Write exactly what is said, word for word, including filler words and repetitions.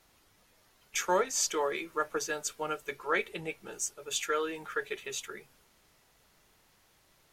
Troy's story represents one of the great enigmas of Australian cricket history.